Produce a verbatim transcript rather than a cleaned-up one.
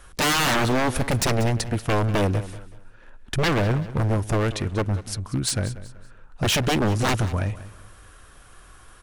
I was all for continuing to be foreign bailiff. Tomorrow, on the authority of Robinson Crusoe, I shall be all the other way.